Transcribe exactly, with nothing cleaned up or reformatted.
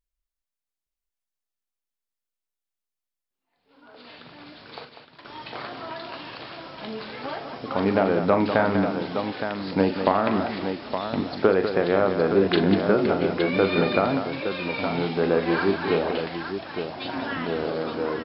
Donc on est dans le Dongtan Snake Farm, un petit peu à l'extérieur de la ville de Nita, dans le delta du Mekong, de la visite de, de, de